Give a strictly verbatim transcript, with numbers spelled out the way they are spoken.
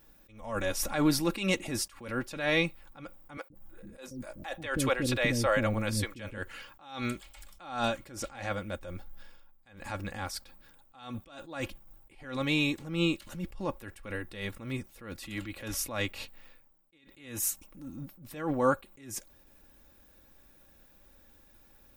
artist. I was looking at his Twitter today. I'm, I'm at their Twitter today. Sorry, I don't want to assume gender, um, uh, because I haven't met them and haven't asked. Um, but like, here, let me let me let me pull up their Twitter, Dave. Let me throw it to you because like, it is their work is